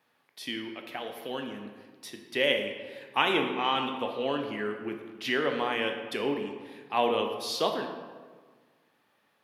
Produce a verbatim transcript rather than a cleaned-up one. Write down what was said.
to a Californian today. I am on the horn here with Jeremiah Doty out of Southern